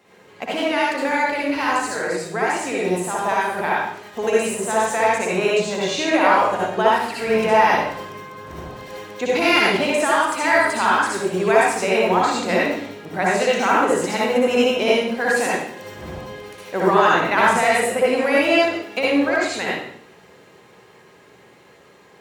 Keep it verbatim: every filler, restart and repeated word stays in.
A kidnapped American pastor is rescued in South Africa. Police and suspects engaged in a shootout that left three dead. Japan kicks off tariff talks with the U S today in Washington. President Trump is attending the meeting in person. Iran now says that uranium enrichment